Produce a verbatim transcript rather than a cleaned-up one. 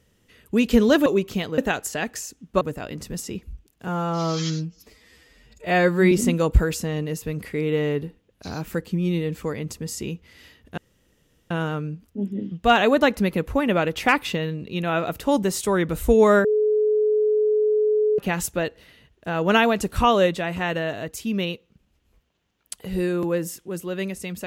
we can live what we can't live without sex, but without intimacy. Um, every mm-hmm. single person has been created uh, for communion and for intimacy. Um, mm-hmm. But I would like to make a point about attraction. You know, I've, I've told this story before, but uh, when I went to college, I had a, a teammate who was was living a same-sex